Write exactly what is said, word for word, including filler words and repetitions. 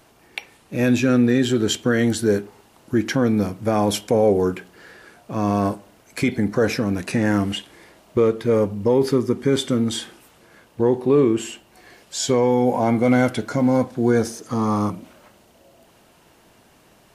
engine. These are the springs that return the valves forward, uh, keeping pressure on the cams. But uh, both of the pistons broke loose, so I'm going to have to come up with uh,